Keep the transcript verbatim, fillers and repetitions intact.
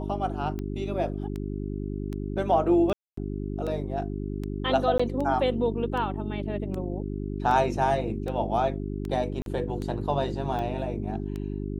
เข้ามาทักพี่ก็แบบเป็นหมอดูอะไรอย่างเงี้ยอัลกอริทึม Facebook หรือเปล่าทำไมเธอถึงรู้ใช่ใช่จะบอกว่าแกกิน Facebook ฉันเข้าไปใช่ไหมอะไรอย่างเงี้ย